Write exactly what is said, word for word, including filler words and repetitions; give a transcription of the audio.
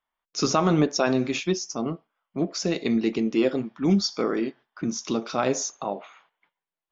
Zusammen mit seinen Geschwistern wuchs er im legendären Bloomsbury-Künstlerkreis auf.